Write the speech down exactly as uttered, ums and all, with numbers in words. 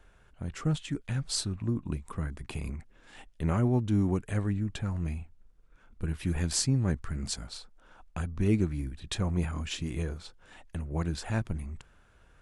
"I trust you absolutely," cried the king, "and I will do whatever you tell me. But if you have seen my princess, I beg of you to tell me how she is, and what is happening."